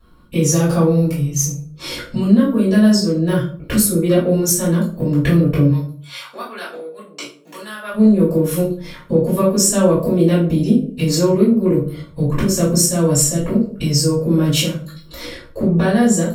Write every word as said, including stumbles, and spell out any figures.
ez'akawungeezi. Mu nnaku endala zonna tusuubira omusana omutonotono, wabula obudde bunaaba bunnyogovu okuva ku ssaawa kkumi na bbiri ez'olweggulo okutuusa ku ssaawa ssatu ez'okumakya. Ku bbalaza